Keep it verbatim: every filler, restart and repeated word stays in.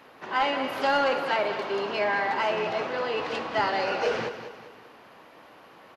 I'm so excited to be here. I, I really think that I...